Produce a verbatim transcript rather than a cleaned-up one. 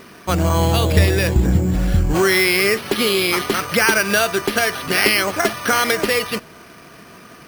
Okay, listen. Redskins got another touchdown. Conversation.